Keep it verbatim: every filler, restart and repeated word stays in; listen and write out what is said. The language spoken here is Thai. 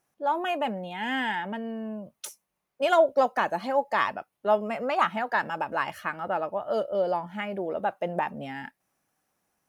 แล้วทำไมแบบเนี้ยมัน นี่เรา เรากะจะให้โอกาสแบบ เราไม่ ไม่อยากให้โอกาสมาแบบหลายครั้งแล้ว แต่เราก็ เออ ๆ ลองให้ดูแล้วแบบเป็นแบบเนี้ย